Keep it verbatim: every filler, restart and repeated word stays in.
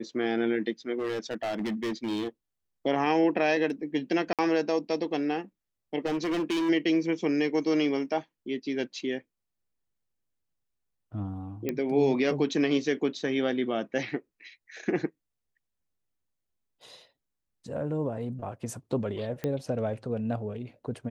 इसमें एनालिटिक्स में कोई ऐसा टारगेट बेस नहीं है, पर हाँ वो ट्राई करते, जितना काम रहता है उतना तो करना है, पर कम से कम टीम मीटिंग्स में सुनने को तो नहीं मिलता, ये चीज अच्छी है। हाँ ये तो वो हो तो गया तो कुछ नहीं से कुछ सही वाली बात है। चलो भाई, बाकी सब तो बढ़िया है, फिर अब सरवाइव तो करना हुआ ही कुछ